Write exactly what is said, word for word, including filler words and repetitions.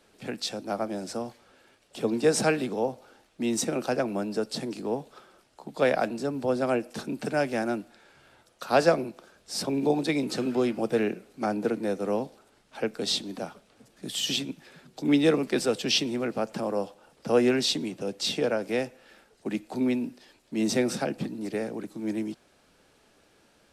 펼쳐나가면서 경제 살리고 민생을 가장 먼저 챙기고 국가의 안전 보장을 튼튼하게 하는 가장 성공적인 정부의 모델을 만들어내도록 할 것입니다. 주신 국민 여러분께서 주신 힘을 바탕으로 더 열심히 더 치열하게 우리 국민 민생 살피는 일에 우리 국민의힘이